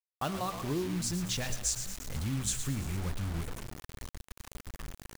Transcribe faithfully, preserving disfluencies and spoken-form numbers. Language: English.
Unlock rooms and chests, and use freely what you will.